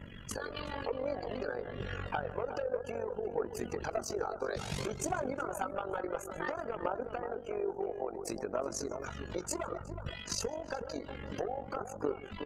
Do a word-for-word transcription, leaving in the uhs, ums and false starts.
したります。見えて見てない。はい、マルタイの給油方法について正しいのはどれ？いちばん、にばん、さんばんがあります。どれがマルタイの給油方法について正しいのか。いちばん、消火器、防火服、